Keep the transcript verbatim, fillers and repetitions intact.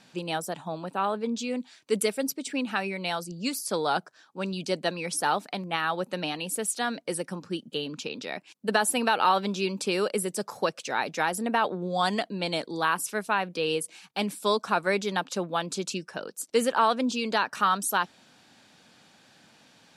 the nails at home with Olive and June, the difference between how your nails used to look when you did them yourself and now with the Mani system is a complete game changer. The best thing about Olive and June too is it's a quick dry. It dries in about one minute, lasts for five days, and full coverage in up to one to two coats. Visit olive and june dot com slash